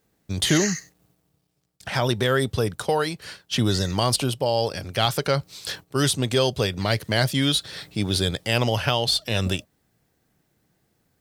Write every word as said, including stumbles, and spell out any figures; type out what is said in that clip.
two. Halle Berry played Corey. She was in Monsters Ball and Gothica. Bruce McGill played Mike Matthews. He was in Animal House and the